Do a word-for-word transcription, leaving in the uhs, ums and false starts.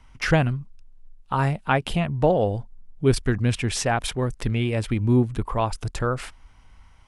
Trenham, I, I can't bowl, whispered Mister Sapsworth to me as we moved across the turf.